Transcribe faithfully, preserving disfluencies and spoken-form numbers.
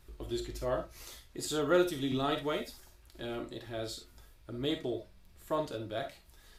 of this guitar. It's uh, relatively lightweight. Um, it has a maple front and back,